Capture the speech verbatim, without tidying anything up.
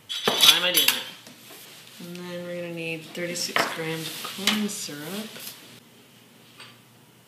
Why am I doing that? And then we're going to need thirty-six grams of corn syrup.